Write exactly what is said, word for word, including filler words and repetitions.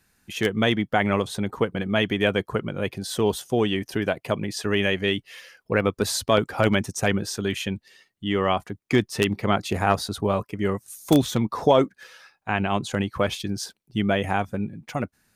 Sure, it may be Bang and Olufsen equipment, it may be the other equipment that they can source for you through that company, Serene A V, whatever bespoke home entertainment solution you're after. Good team come out to your house as well, give you a fulsome quote and answer any questions you may have, and, and trying to